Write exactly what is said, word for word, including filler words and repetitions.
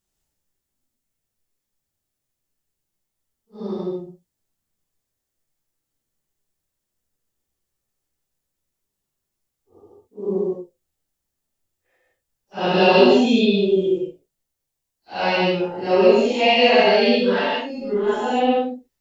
مم. مم. طب لو انتي، ايوه لو انتي حاجة زي الماركتنج مثلا،